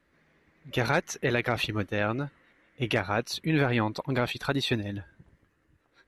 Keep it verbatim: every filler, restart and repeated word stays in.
Garat est la graphie moderne, et Garat une variante en graphie traditionnelle.